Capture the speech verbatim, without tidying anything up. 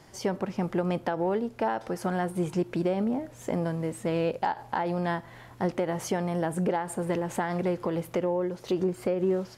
Por ejemplo, metabólica, pues son las dislipidemias, en donde se, hay una alteración en las grasas de la sangre, el colesterol, los triglicéridos.